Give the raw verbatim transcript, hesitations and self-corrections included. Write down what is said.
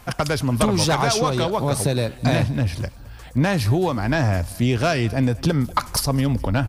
قداش من ضربه توجع شويه وسلام. ناج لا ناج هو معناها في غايه ان تلم اقصى ما يمكن